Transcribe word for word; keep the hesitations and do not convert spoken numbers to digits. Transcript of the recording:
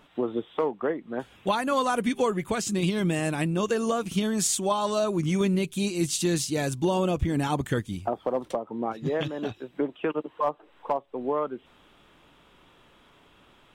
was just so great, man. Well, I know a lot of people are requesting to hear, man. I know they love hearing Swalla with you and Nikki. It's just, yeah, it's blowing up here in Albuquerque. That's what I'm talking about. Yeah, man, it's, it's been killing across, across the world. It's